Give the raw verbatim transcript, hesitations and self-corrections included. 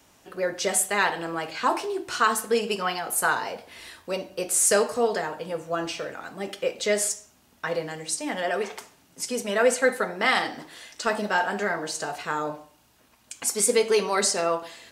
wear just that. And I'm like, how can you possibly be going outside when it's so cold out and you have one shirt on? Like, it just, I didn't understand it. I'd always, excuse me, I'd always heard from men talking about Under Armour stuff, how specifically more so